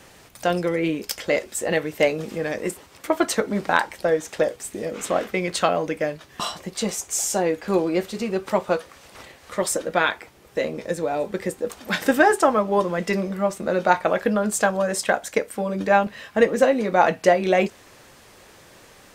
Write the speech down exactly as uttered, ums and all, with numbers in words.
dungaree clips and everything, you know, it proper took me back, those clips. You know, it was like being a child again. Oh, they're just so cool. You have to do the proper cross at the back thing as well, because the, the first time I wore them I didn't cross them at the back and I couldn't understand why the straps kept falling down, and it was only about a day later